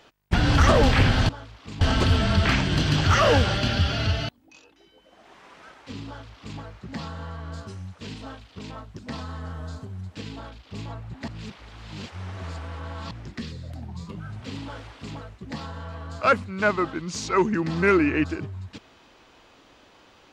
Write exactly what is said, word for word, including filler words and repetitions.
I've never been so humiliated.